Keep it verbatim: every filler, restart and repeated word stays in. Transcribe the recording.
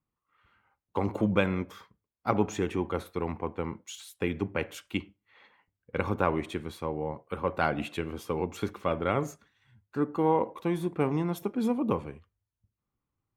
konkubent albo przyjaciółka, z którą potem z tej dupeczki rechotałyście wesoło, rechotaliście wesoło przez kwadrans, tylko ktoś zupełnie na stopie zawodowej.